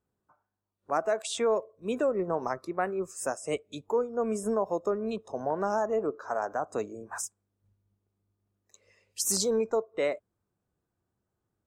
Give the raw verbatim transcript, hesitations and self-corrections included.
私を緑の牧場に伏させ、憩いの水のほとりに伴われるからだと言います。羊にとって、